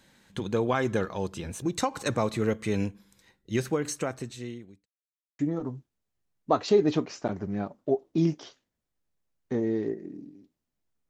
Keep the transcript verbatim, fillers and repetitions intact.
to the wider audience. We talked about European Youth Work Strategy. Düşünüyorum. Bak şey de çok isterdim ya. O ilk e,